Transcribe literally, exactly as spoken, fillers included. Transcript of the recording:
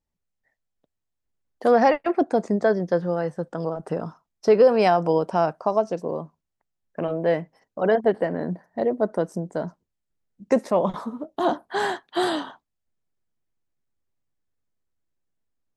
저는 해리포터 진짜 진짜 좋아했었던 것 같아요. 지금이야 뭐 다 커가지고 그런데 어렸을 때는 해리포터 진짜 그쵸?